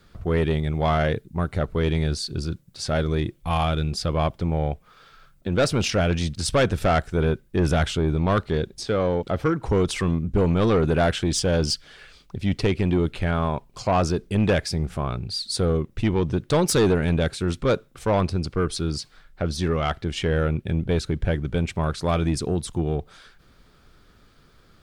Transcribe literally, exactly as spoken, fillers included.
weighting and why market cap weighting is, is a decidedly odd and suboptimal investment strategy, despite the fact that it is actually the market. So I've heard quotes from Bill Miller that actually says, if you take into account closet indexing funds, so people that don't say they're indexers, but for all intents and purposes have zero active share and, and basically peg the benchmarks, a lot of these old school